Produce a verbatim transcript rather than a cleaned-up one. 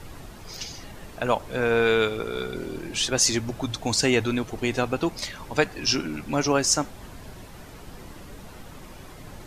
Alors, euh, je sais pas si j'ai beaucoup de conseils à donner aux propriétaires de bateaux. En fait, je, moi j'aurais simple.